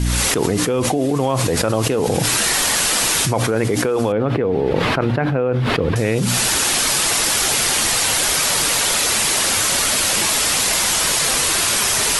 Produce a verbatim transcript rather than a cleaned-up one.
kiểu cái cơ cũ đúng không, để cho nó kiểu mọc ra những cái cơ mới nó kiểu săn chắc hơn, kiểu thế.